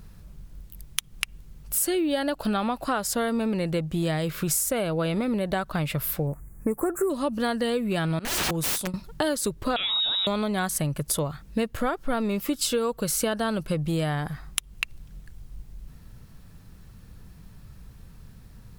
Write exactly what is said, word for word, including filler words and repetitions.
Sewia ne konama kwa asore memene da bia efrise wo ye memene da kwanhwefo. Mekodru hobna da awia no na osu esupa no no nya asenketo a. Me prapra me mfikyire okwasi ada no pa bia.